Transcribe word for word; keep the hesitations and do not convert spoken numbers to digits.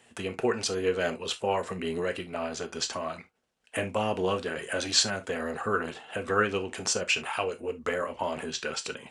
The importance of the event was far from being recognized at this time, and Bob Loveday, as he sat there and heard it, had very little conception how it would bear upon his destiny.